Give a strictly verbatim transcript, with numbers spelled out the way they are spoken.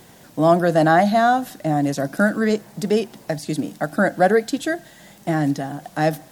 longer than I have and is our current re- debate, excuse me, our current rhetoric teacher. And uh, I've